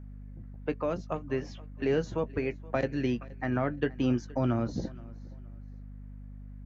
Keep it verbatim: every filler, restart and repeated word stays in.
Because of this, players were paid by the league and not the team's owners.